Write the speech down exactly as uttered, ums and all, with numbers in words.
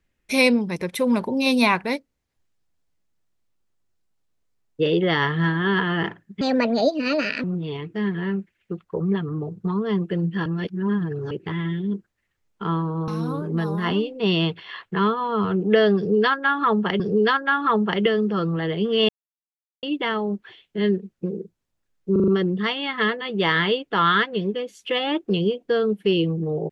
Thêm phải tập trung là cũng nghe nhạc đấy. Vậy là hả, theo mình nghĩ hả là âm nhạc á hả, cũng là một món ăn tinh thần với nó là người ta. ờ, Đó mình nó. thấy nè, nó đơn nó nó không phải nó nó không phải đơn thuần là để nghe ý đâu. Nên mình thấy hả, nó giải tỏa những cái stress, những cái cơn phiền muộn